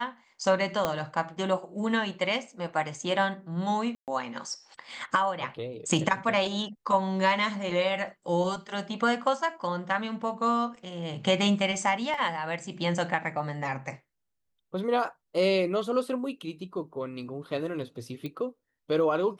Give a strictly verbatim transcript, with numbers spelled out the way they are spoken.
sobre todo los capítulos uno y tres me parecieron muy buenos. Ahora, Ok, si estás por excelente. ahí con ganas de ver otro tipo de cosas, contame un poco eh, qué te interesaría, a ver si pienso qué recomendarte. Pues mira, eh, no suelo ser muy crítico con ningún género en específico, pero algo